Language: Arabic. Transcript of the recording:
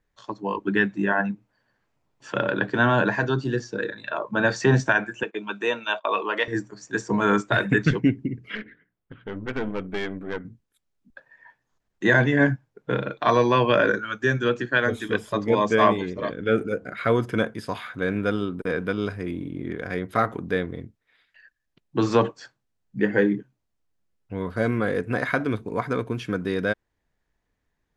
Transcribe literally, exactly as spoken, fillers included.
خطوة بجد يعني. ف لكن انا لحد دلوقتي لسه يعني، ما نفسيا استعدت، لكن ماديا خلاص بجهز نفسي، لسه ما استعدتش. يخرب بيت الماديين بجد. يعني ها، آه، على الله بقى، لان ماديا دلوقتي فعلا دي بس بقت بس خطوة بجد صعبة يعني، بصراحة. لا- لا- حاول تنقي صح، لان ده ال- ده, ده اللي هي... هينفعك قدام يعني. بالظبط، دي حقيقة. هو فاهم، تنقي حد ما تكون واحده ما تكونش ماديه ده.